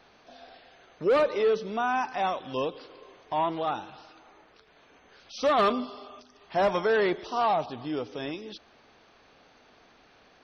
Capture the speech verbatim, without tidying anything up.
What is my outlook on life? Some have a very positive view of things.